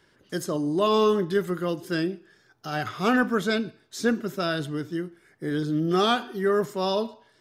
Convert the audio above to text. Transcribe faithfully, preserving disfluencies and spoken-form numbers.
It's a long, difficult thing. I one hundred percent sympathize with you. It is not your fault.